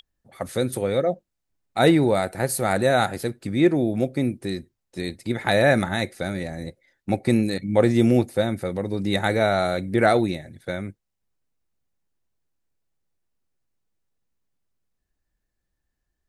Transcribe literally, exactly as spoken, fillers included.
حرفيا صغيره. ايوه، هتحاسب عليها حساب كبير، وممكن ت... ت... تجيب حياه معاك، فاهم يعني. ممكن المريض يموت، فاهم، فبرضه دي حاجه كبيره قوي يعني، فاهم.